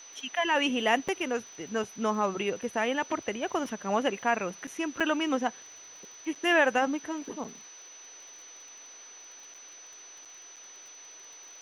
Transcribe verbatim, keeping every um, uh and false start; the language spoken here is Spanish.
chica, la vigilante que nos, nos, nos abrió, que estaba ahí en la portería cuando sacamos el carro. Es que siempre es lo mismo, o sea, es de verdad muy cansón.